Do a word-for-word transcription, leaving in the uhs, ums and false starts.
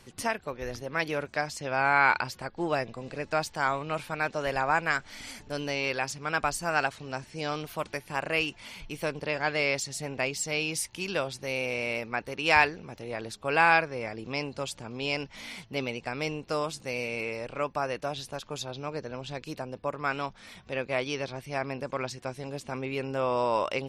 el charco, que desde Mallorca se va hasta Cuba, en concreto hasta un orfanato de La Habana, donde la semana pasada la Fundación Forteza Rey hizo entrega de sesenta y seis kilos de material, material escolar, de alimentos también, de medicamentos, de ropa, de todas estas cosas, ¿no?, que tenemos aquí tan de por mano, pero que allí, desgraciadamente, por la situación que están viviendo en